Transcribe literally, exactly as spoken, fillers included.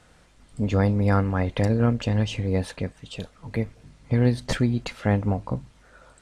join me on my Telegram channel Shreya's Cave Feature. Okay, here is three different mockup.